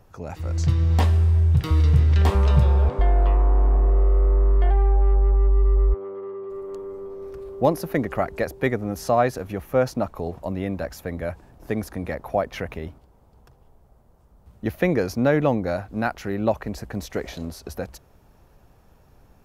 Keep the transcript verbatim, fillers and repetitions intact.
effort. Once a finger crack gets bigger than the size of your first knuckle on the index finger, things can get quite tricky. Your fingers no longer naturally lock into constrictions as they're